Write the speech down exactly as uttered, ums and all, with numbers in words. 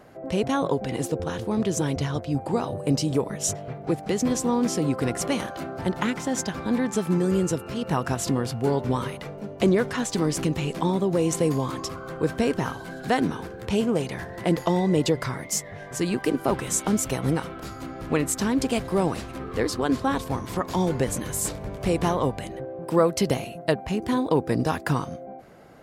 PayPal Open is the platform designed to help you grow into yours. With business loans so you can expand and access to hundreds of millions of PayPal customers worldwide. And your customers can pay all the ways they want with PayPal, Venmo, Pay Later, and all major cards, so you can focus on scaling up. When it's time to get growing, there's one platform for all business. PayPal Open. Grow today at paypal open dot com.